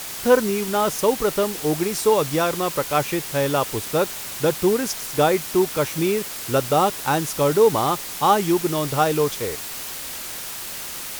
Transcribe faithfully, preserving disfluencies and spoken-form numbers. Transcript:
Arthur નીવના સૌપ્રથમ ઓગણીસસો અગિયારમાં પ્રકાશિત થયેલા પુસ્તક the tourists guide two Kashmir, Ladakh and સ્કર્ડોમાં આ યુગ નોંધાયેલો છે.